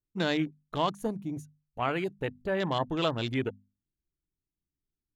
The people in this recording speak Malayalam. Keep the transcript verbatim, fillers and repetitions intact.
നായി കോക്സ് ആൻഡ് കിംഗ്സ് പഴയ തെറ്റായ മാപ്പുകളാ നൽകിയത്.